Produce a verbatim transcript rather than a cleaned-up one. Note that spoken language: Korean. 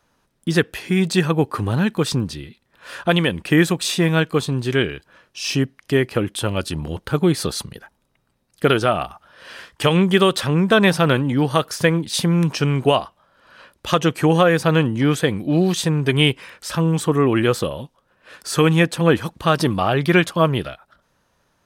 이제 폐지하고 그만할 것인지 아니면 계속 시행할 것인지를 쉽게 결정하지 못하고 있었습니다. 그러자 경기도 장단에 사는 유학생 심준과 파주 교화에 사는 유생 우신 등이 상소를 올려서 선의의 청을 혁파하지 말기를 청합니다.